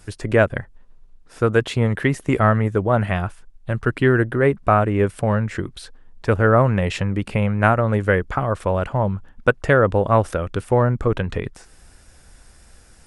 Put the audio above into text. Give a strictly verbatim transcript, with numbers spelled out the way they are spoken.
together, so that she increased the army the one half, and procured a great body of foreign troops, till her own nation became not only very powerful at home, but terrible also to foreign potentates.